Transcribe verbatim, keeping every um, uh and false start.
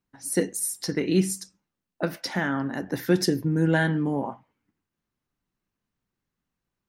sits to the east of town at the foot of Moulin Moor.